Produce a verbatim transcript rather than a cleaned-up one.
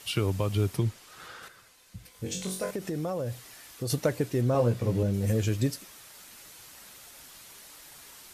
našeho budžetu. Vieš, to sú také tie malé, to sú také tie malé problémy, hej, že vždycky